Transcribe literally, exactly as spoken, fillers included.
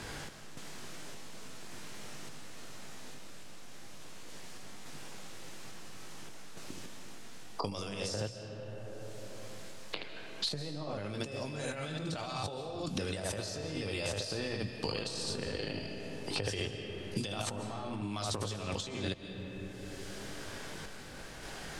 Como debería ser. Sí, no, realmente, hombre, realmente un trabajo debería hacerse y debería hacerse, pues, eh, es decir, de la forma más profesional posible.